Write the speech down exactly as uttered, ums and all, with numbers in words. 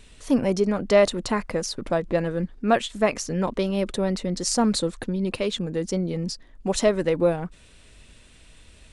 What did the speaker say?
"I think they did not dare to attack us," replied Glenarvan, much vexed at not being able to enter into some sort of communication with those Indians, whatever they were.